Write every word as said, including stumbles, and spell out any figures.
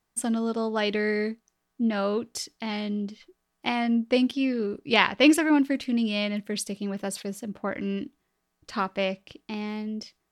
on a little lighter note. And and thank you. Yeah, thanks everyone for tuning in and for sticking with us for this important topic. And